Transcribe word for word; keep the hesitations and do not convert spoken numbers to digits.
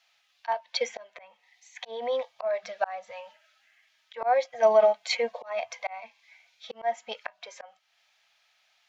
up to something, scheming or devising. George is a little too quiet today. He must be up to something.